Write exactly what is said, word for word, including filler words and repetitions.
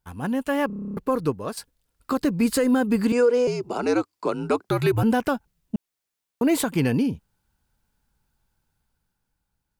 सामान्यतया पर्दो बस कतै बिचैमा बिग्रियो रे भनेर कन्डक्टरले भन्दा त हुनै सकिन नि।